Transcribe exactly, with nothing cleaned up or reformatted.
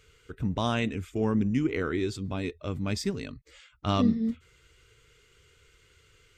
combine and form new areas of my of mycelium. Um, mm-hmm.